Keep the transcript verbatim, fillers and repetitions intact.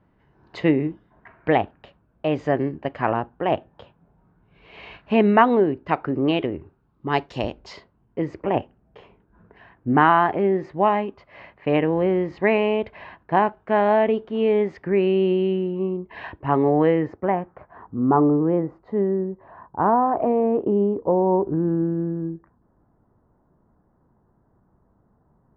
two, black, as in the colour black. He mangu taku ngeru, my cat is black. Ma is white, Whero is red, Kakariki is green. Pango is black, Mangu is too, A, E, I, O, U.